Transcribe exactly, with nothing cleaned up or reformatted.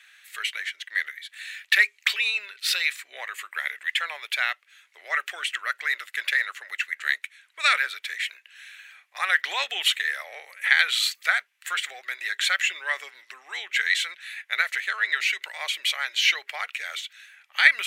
First Nations communities. Take clean, safe water for granted. We turn on the tap, the water pours directly into the container from which we drink, without hesitation. On a global scale, has that, first of all, been the exception rather than the rule, Jason? And after hearing your super awesome science show podcast, I'm